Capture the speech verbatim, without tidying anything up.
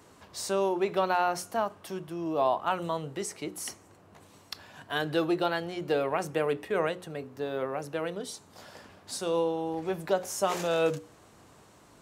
So we're gonna start to do our almond biscuits, and uh, we're gonna need the raspberry puree to make the raspberry mousse. So we've got some uh,